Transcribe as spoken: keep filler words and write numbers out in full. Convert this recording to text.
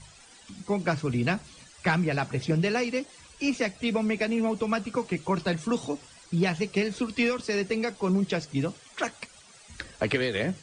con gasolina, cambia la presión del aire y se activa un mecanismo automático que corta el flujo y hace que el surtidor se detenga con un chasquido. ¡Clac! Hay que ver, ¿eh?